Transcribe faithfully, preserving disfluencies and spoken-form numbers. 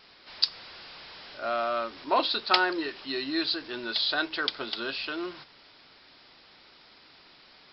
Uh, most of the time you, you use it in the center position.